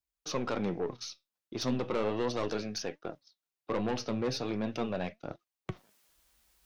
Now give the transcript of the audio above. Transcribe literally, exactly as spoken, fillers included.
són carnívors i són depredadors d'altres insectes, però molts també s'alimenten de nèctar.